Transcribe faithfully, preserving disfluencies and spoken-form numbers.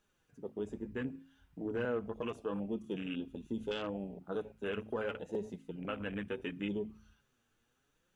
تبقى كويسه جدا. وده خلاص بقى موجود في ال- في الفيفا، وحاجات ريكواير اساسي في المبنى ان انت تديله